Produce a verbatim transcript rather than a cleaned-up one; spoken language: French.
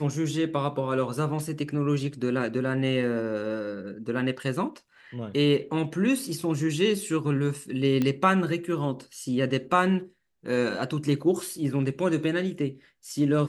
sont jugés par rapport à leurs avancées technologiques de la, de l'année euh, de l'année présente. Ouais. Et en plus, ils sont jugés sur le, f- les, les pannes récurrentes. S'il y a des pannes euh, à toutes les courses, ils ont des points de pénalité. Si leur